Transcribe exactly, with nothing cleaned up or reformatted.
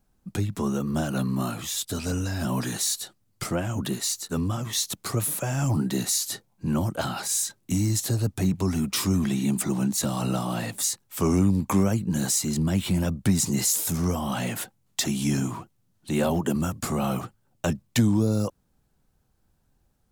People that matter most are the loudest, proudest, the most profoundest. Not us. Here's to the people who truly influence our lives, for whom greatness is making a business thrive. To you, the ultimate pro, a doer